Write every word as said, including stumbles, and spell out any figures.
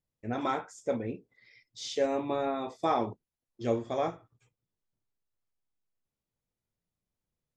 é na Max também, chama Fauno. Já ouviu falar?